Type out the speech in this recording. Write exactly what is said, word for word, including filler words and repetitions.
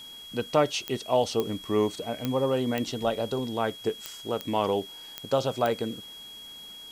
The touch is also improved, and what I already mentioned, like I don't like the flat model. It does have like an